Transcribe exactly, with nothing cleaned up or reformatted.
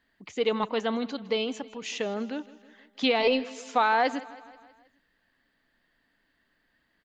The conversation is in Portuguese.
o que seria uma coisa muito densa puxando, que aí faz